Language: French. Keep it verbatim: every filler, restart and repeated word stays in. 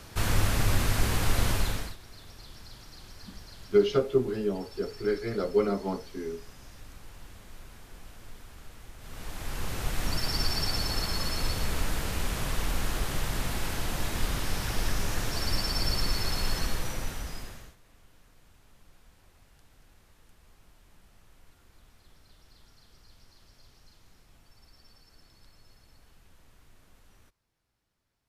De Chateaubriand qui a flairé la bonne aventure.